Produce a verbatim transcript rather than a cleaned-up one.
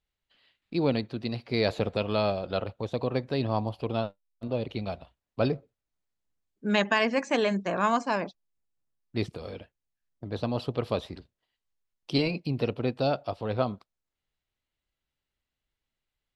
Y bueno, y tú tienes que acertar la, la respuesta correcta y nos vamos turnando a ver quién gana, ¿vale? Me parece excelente. Vamos a ver. Listo, a ver. Empezamos súper fácil. ¿Quién interpreta a Forrest Gump?